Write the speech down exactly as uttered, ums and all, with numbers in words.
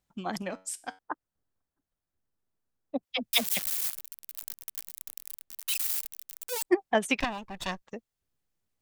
Manos. Así como escuchaste.